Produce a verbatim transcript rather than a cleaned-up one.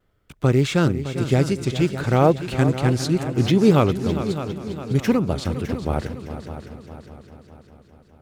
پریشان تکیازِ ژےٚ چھیہ خراب کھین کھینہٕ سۭتۍ عجیبٕے حالت گٲمٕژ۔ مےٚ چھُنہٕ باسان ژٕ چھُکھ وارٕ۔